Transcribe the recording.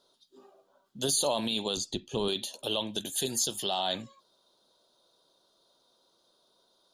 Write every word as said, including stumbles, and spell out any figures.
This army was deployed along the defensive line.